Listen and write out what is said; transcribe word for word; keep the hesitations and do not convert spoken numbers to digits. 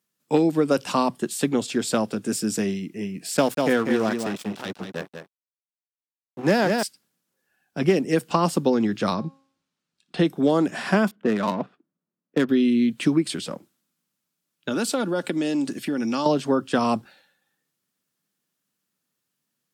over the top that signals to yourself that this is a, a self-care relaxation type of day. Next, again, if possible in your job, take one half day off every two weeks or so. Now, this I would recommend if you're in a knowledge work job.